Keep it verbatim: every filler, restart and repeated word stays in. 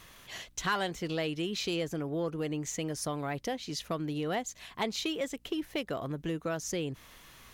Talented lady, she is an award-winning singer-songwriter. She's from the U S, and she is a key figure on the bluegrass scene.